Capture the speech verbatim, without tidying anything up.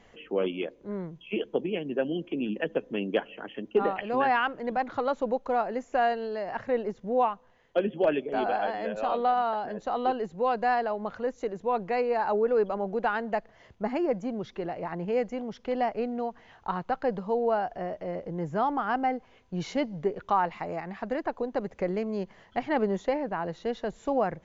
شويه مم. شيء طبيعي ان ده ممكن للاسف ما ينجحش. عشان كده اه اللي هو يا عم نبقى نخلصه بكره، لسه اخر الاسبوع الاسبوع اللي جاي بقى ان شاء الله. ان شاء الله الاسبوع ده لو ما خلصش الاسبوع الجاي اوله يبقى موجود عندك. ما هي دي المشكله، يعني هي دي المشكله، انه اعتقد هو نظام عمل يشد ايقاع الحياه. يعني حضرتك وانت بتكلمني احنا بنشاهد على الشاشه صور